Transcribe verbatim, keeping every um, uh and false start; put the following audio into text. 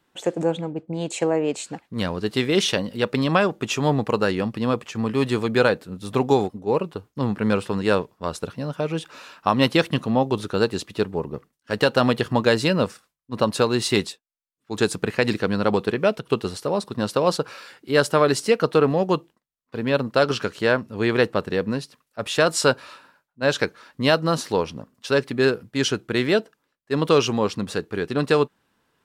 что это должно быть нечеловечно. Не, вот эти вещи, я понимаю, почему мы продаем, понимаю, почему люди выбирают с другого города. Ну, например, условно, я в Астрахани нахожусь, а у меня технику могут заказать из Петербурга. Хотя там этих магазинов, ну, там целая сеть. Получается, приходили ко мне на работу ребята, кто-то оставался, кто-то не оставался, и оставались те, которые могут примерно так же, как я, выявлять потребность, общаться, знаешь как, не односложно. Человек тебе пишет «привет», ты ему тоже можешь написать «привет». Или он тебя вот